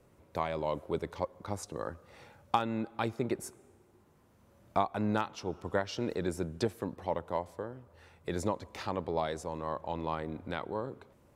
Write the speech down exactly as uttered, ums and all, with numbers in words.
dialogue with a cu customer. And I think it's a, a natural progression. It is a different product offer. It is not to cannibalize on our online network.